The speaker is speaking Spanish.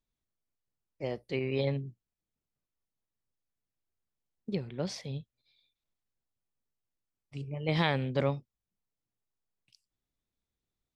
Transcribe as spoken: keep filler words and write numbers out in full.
Estoy bien, yo lo sé. Dile a Alejandro,